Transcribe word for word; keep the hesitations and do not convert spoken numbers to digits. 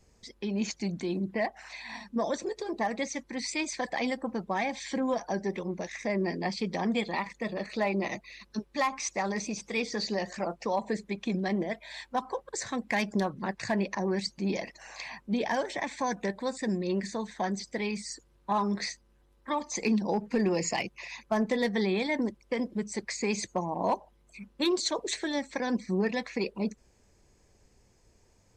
en die studente. Maar ons moet onthou, dis 'n proses wat eintlik op 'n baie vroeë ouderdom begin, en as jy dan die regte riglyne in plek stel, is die stres as hulle graad twaalf is bietjie minder. Maar kom ons gaan kyk na wat gaan die ouers deur. Die ouers ervaar dikwels 'n mengsel van stres, angs, trots en hulpeloosheid, want hulle wil hê hulle kind moet sukses behaal, en soms voel hulle verantwoordelik vir die uit